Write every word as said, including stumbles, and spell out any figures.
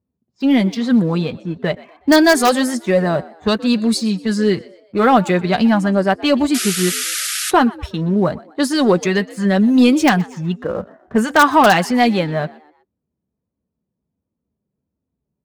新人就是磨演技，对。那那时候就是觉得，除了第一部戏就是有让我觉得比较印象深刻之外，第二部戏其实算平稳，就是我觉得只能勉强及格。可是到后来现在演了